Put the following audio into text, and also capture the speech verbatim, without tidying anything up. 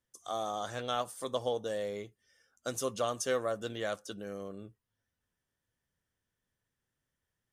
uh, hang out for the whole day until Jonte arrived in the afternoon.